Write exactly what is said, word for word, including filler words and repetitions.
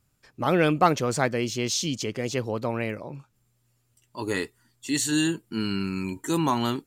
盲人棒球赛的一些细节跟一些活动内容。OK， 其实嗯，跟盲人